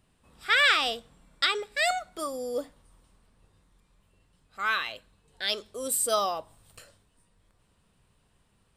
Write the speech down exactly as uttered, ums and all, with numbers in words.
Hi, I'm Hampu. Hi, I'm Usopp.